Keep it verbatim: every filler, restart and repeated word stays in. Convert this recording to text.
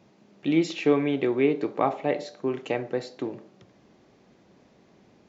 Please Show Me The Way to Pathlight School Campus two